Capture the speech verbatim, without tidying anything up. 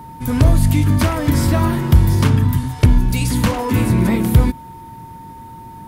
The mosquito inside. These phones made from